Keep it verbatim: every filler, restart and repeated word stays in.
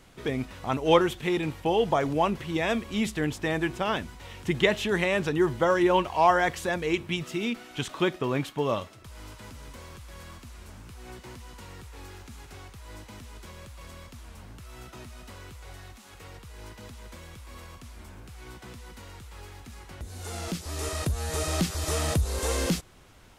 on orders paid in full by one P M Eastern Standard Time. To get your hands on your very own R X M eight B T, just click the links below.